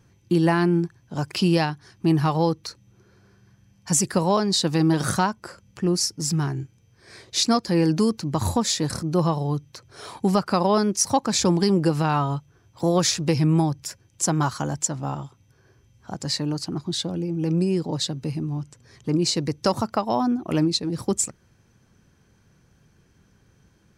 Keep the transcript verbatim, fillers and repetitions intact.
אילן, רקיע, מנהרות. הזיכרון שווה מרחק פלוס זמן. שנות הילדות בחושך דוהרות, ובקרון צחוק השומרים גבר, ראש בהמות צמח על הצוואר. אחת השאלות שאנחנו שואלים, למי ראש הבהמות? למי שבתוך הקרון או למי שמחוץ?